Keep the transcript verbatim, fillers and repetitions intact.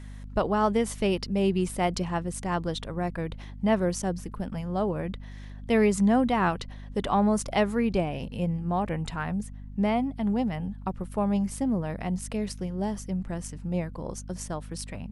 But while this fate may be said to have established a record never subsequently lowered, there is no doubt that almost every day in modern times, men and women are performing similar and scarcely less impressive miracles of self-restraint.